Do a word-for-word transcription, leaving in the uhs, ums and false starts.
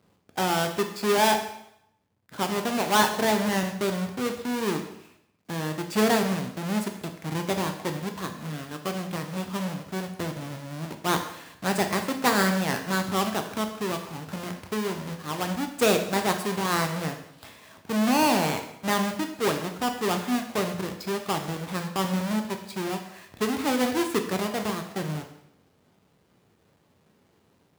ติดเชื้อขออภัยต้องบอกว่ารายงานเป็นผู้ที่ติดเชื้อรายใหม่ในวันที่สิบเอ็ดกรกฎาคมที่ผ่านมาแล้วก็มีการให้ข้อมูลเพิ่มเติมในวันนี้บอกว่ามาจากแอฟริกาเนี่ยมาพร้อมกับครอบครัวของคณะทูตนะคะวันที่เจ็ดมาจากซูดานเนี่ยคุณแม่นำผู้ป่วยและครอบครัวห้าคนตรวจเชื้อก่อนเดินทางตอนนั้นไม่พบเชื้อถึงไทยวันที่สิบกรกฎาคม